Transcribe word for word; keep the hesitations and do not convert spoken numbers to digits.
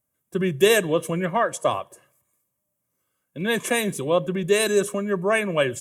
To be dead was when your heart stopped. And then it changed it. Well, to be dead is when your brain waves